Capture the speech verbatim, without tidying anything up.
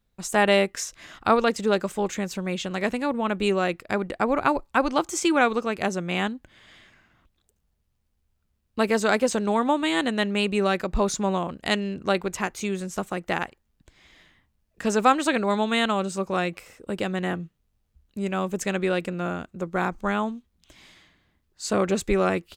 aesthetics. I would like to do like a full transformation. Like I think I would want to be like I would I would I would, I would love to see what I would look like as a man. Like as a, I guess a normal man, and then maybe like a Post Malone and like with tattoos and stuff like that. Cause if I'm just like a normal man, I'll just look like like Eminem. You know, if it's gonna be like in the the rap realm. So just be like,